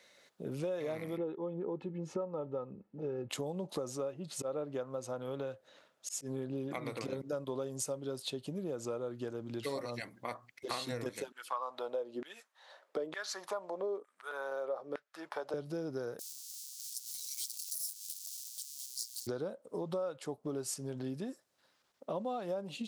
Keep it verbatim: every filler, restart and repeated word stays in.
Ve yani böyle o, o tip insanlardan e, çoğunlukla hiç zarar gelmez. Hani öyle sinirliliklerinden dolayı insan biraz çekinir ya, zarar gelebilir Doğru falan. Hocam. Bak, şiddete mi falan döner gibi. Ben gerçekten bunu e, rahmetli pederde de o da çok böyle sinirliydi. Ama yani hiç